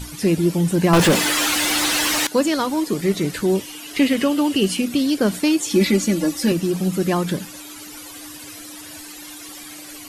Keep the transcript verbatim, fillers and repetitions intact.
最低工资标准。国际劳工组织指出，这是中东地区第一个非歧视性的最低工资标准。